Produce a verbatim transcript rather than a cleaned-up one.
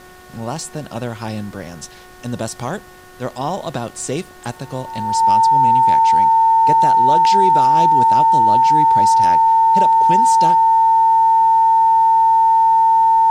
less than other high-end brands. And the best part? They're all about safe, ethical, and responsible manufacturing. Get that luxury vibe without the luxury price tag. Hit up Quince dot com.